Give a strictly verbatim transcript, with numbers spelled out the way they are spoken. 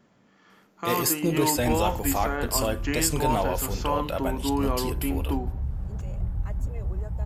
Er ist nur durch seinen Sarkophag bezeugt, dessen genauer Fundort aber nicht notiert wurde.